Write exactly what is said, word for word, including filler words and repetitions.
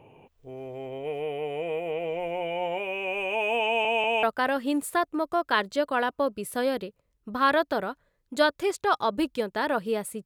ପ୍ରକାର ହିଂସାତ୍ମକ କାର୍ଯ୍ୟକଳାପ ବିଷୟରେ ଭାରତର ଯଥେଷ୍ଟ ଅଭିଜ୍ଞତା ରହିଆସି